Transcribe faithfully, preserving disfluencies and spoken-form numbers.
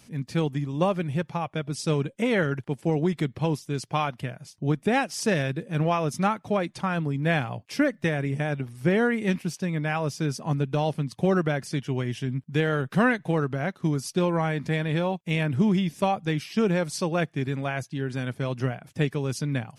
until the Love and Hip Hop episode aired before we could post this podcast. With that said, and while it's not quite timely now, Trick Daddy had a very interesting analysis on the Dolphins quarterback situation, their current quarterback, who is still Ryan Tannehill, and who he thought they should have selected in last year's N F L draft. Take a listen now.